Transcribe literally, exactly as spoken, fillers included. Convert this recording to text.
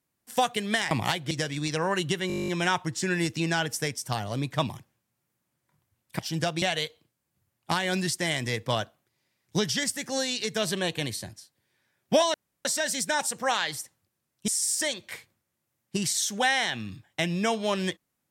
fucking mad. Come on, I W W E. They're already giving him an opportunity at the United States title. I mean, come on. W get it. I understand it, but logistically, it doesn't make any sense. Waller says he's not surprised. He sank. He swam, and no one